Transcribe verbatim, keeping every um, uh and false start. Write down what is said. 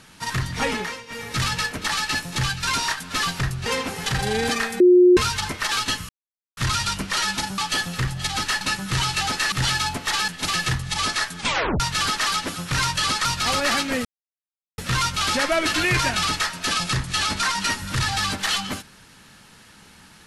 അയ്യോ الله يحمي شباب جديدة